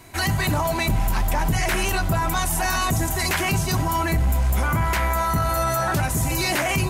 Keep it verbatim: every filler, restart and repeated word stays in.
Flipping, homie, I got that heater by my side just in case you want it. I see you hating.